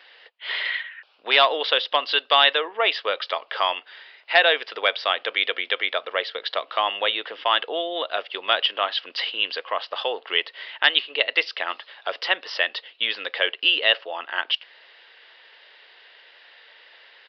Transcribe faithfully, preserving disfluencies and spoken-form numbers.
We are also sponsored by the raceworks dot com. Head over to the website w w w dot the raceworks dot com where you can find all of your merchandise from teams across the whole grid, and you can get a discount of ten percent using the code E F one at